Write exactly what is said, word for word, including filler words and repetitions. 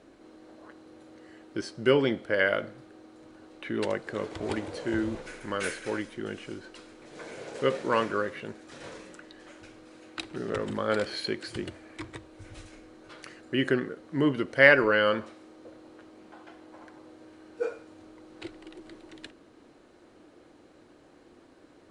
this building pad to like uh, forty-two, minus forty-two inches. Oop, wrong direction. We go minus sixty. But you can move the pad around